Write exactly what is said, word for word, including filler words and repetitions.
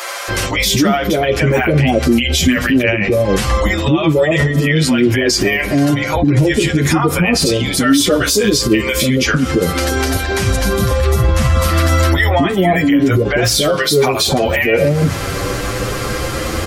We strive to make them happy each and every day. We love reading reviews like this, and we hope it gives you the confidence to use our services in the future. We want you to get the best service possible and